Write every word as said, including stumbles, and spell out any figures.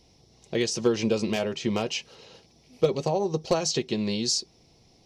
I guess the version doesn't matter too much. But with all of the plastic in these,